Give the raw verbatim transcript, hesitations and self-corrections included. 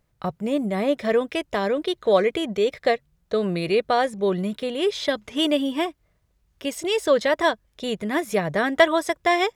अपने नए घरों के तारों की क्वॉलिटी देखकर तो मेरे पास बोलने के लिए शब्द ही नहीं हैं। किसने सोचा था कि इतना ज़्यादा अंतर हो सकता है?